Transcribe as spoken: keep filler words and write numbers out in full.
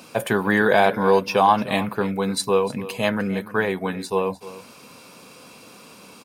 after Rear Admiral John Ancrum Winslow and Cameron McRae Winslow.